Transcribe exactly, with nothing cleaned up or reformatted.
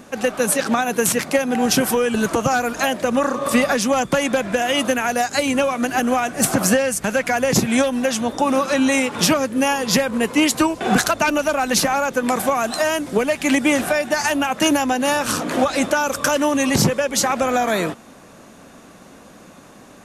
التنسيق معنا تنسيق كامل، ونشوفوا التظاهرة الآن تمر في أجواء طيبة بعيدا على أي نوع من أنواع الاستفزاز. هذاك علاش اليوم نجم نقولوا اللي جهدنا جاب نتيجته بقطع النظر على الشعارات المرفوعة الآن، ولكن اللي به الفائدة أن نعطينا مناخ وإطار قانوني للشباب باش يعبر على رأيه.